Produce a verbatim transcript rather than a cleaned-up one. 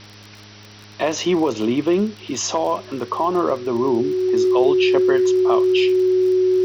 As he was leaving, he saw in the corner of the room his old shepherd's pouch.